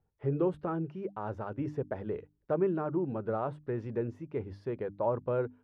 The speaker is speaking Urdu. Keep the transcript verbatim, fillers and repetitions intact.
ہندوستان کی آزادی سے پہلے تمل ناڈو مدراس پریزیڈنسی کے حصے کے طور پر